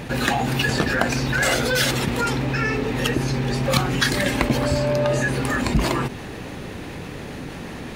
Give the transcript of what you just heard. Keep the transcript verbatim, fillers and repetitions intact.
Call this address. This is Bobby Santos. This is the first floor.